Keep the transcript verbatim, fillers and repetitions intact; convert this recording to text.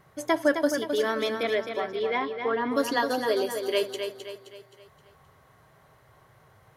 Esta fue positivamente respondida por ambos lados del estrecho.